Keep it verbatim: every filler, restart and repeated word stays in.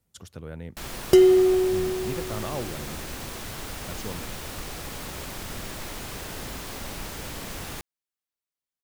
keskusteluja, niin miten tämä on auennut Suomeen?